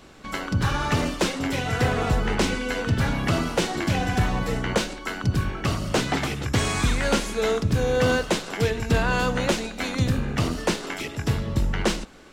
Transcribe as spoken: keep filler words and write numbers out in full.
So good when I'm with you.